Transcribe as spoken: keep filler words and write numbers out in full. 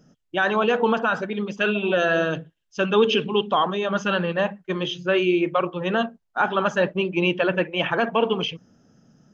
يعني وليكن مثلا على سبيل المثال آه، سندوتش الفول والطعميه مثلا هناك مش زي برضو هنا، اغلى مثلا اتنين جنيه تلاتة جنيه، حاجات برضو مش